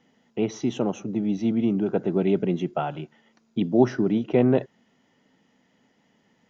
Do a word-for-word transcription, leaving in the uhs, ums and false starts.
Essi sono suddivisibili in due categorie principali: i Bo Shuriken